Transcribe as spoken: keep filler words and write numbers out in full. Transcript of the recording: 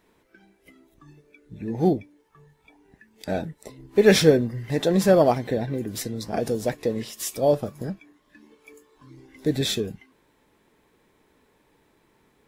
Juhu. Äh, bitteschön. Hätte doch nicht selber machen können. Ach nee, du bist ja nur so ein alter Sack, der nichts drauf hat, ne? Bitteschön.